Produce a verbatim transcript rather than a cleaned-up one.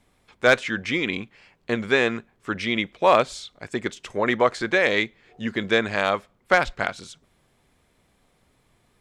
That's your Genie. And then for Genie Plus, I think it's twenty bucks a day, you can then have Fast Passes.